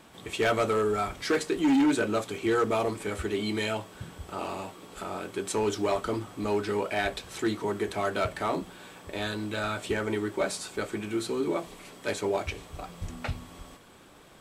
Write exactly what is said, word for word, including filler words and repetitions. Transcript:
If you have other uh, tricks that you use, I'd love to hear about them. Feel free to email. Uh, uh, it's always welcome. Mojo at three chord guitar dot com. And uh, if you have any requests, feel free to do so as well. Thanks for watching. Bye.